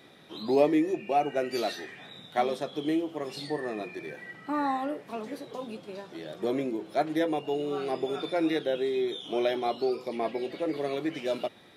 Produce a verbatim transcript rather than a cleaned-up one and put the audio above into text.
Dua minggu baru ganti laku. Kalau satu minggu kurang sempurna nanti dia. Oh, kalau gue oh gitu ya. Iya, dua minggu. Kan dia mabung, mabung itu kan dia dari mulai mabung ke mabung itu kan kurang lebih tiga empat